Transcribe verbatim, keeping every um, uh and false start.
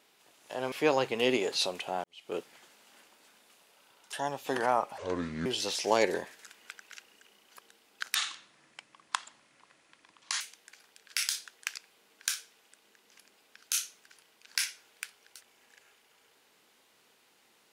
And I feel like an idiot sometimes, but I'm trying to figure out how to use this lighter.